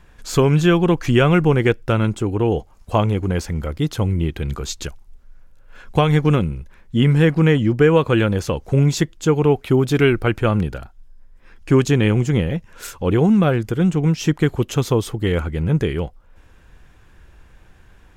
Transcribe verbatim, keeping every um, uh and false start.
섬 지역으로 귀양을 보내겠다는 쪽으로 광해군의 생각이 정리된 것이죠. 광해군은 임해군의 유배와 관련해서 공식적으로 교지를 발표합니다. 교지 내용 중에 어려운 말들은 조금 쉽게 고쳐서 소개하겠는데요.